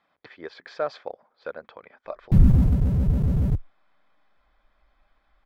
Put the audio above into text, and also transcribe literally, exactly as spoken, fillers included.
If he is successful, said Antonia thoughtfully.